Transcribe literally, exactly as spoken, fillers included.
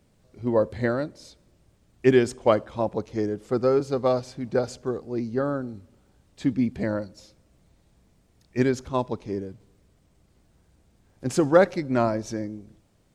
who are parents, it is quite complicated. For those of us who desperately yearn to be parents, it is complicated. And so recognizing